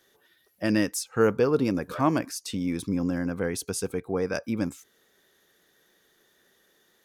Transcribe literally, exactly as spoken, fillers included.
And it's her ability in the right. comics to use Mjolnir in a very specific way that even